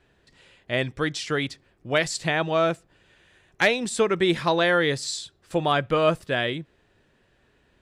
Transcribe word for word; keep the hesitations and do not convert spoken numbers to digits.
And Bridge Street, West Tamworth. Aims sort of be hilarious for my birthday.